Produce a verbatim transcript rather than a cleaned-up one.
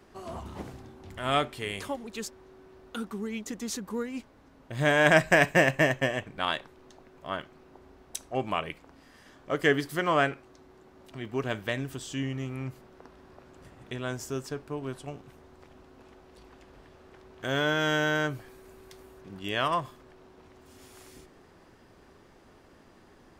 Okay. Can't we just agree to disagree? Nej. Nej. Åbenbart ikke. Okay, vi skal finde noget vand. Vi burde have vandforsyningen et eller andet sted tæt på, vil jeg tro. Øh... Ja.